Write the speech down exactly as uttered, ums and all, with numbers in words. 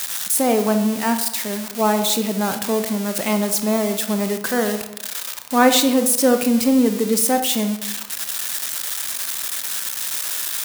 say when he asked her why she had not told him of Anna's marriage when it occurred, why she had still continued the deception,